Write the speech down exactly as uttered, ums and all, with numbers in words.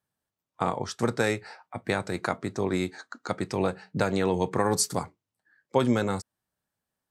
a o štvrtej a piatej kapitoli, kapitole Danielovho proroctva. Poďme na